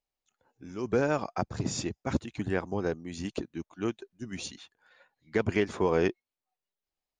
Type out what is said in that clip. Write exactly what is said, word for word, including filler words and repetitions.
Lauber appréciait particulièrement la musique de Claude Debussy, Gabriel Fauré.